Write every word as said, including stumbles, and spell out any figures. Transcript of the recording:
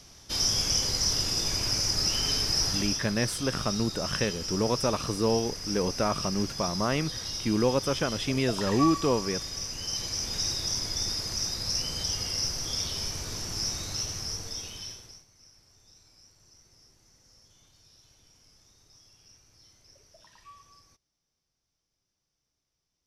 להיכנס לחנות אחרת. הוא לא רצה לחזור לאותה חנות פעמיים, כי הוא לא רצה שאנשים יזהו אותו ו...